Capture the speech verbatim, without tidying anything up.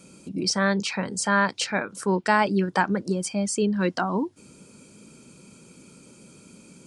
嶼山、長沙、長富街要搭乜嘢車先去到？